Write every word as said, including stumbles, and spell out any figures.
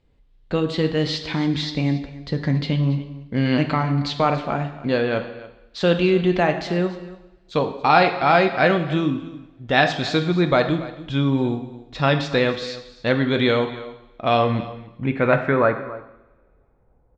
go to this timestamp to continue, mm. like on Spotify. Yeah, yeah. So do you do that too? So I I, I don't do that specifically, but I do do timestamps every video, um, because I feel like